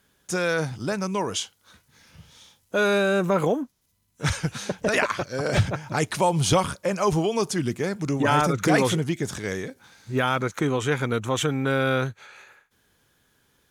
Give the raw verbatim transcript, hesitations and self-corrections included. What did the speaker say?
Uh, Lando Norris. Uh, waarom? nou ja, uh, hij kwam, zag en overwon natuurlijk. Hè? Ik bedoel, ja, hij heeft een kijk van een weekend gereden. Ja, dat kun je wel zeggen. Het was een... Uh...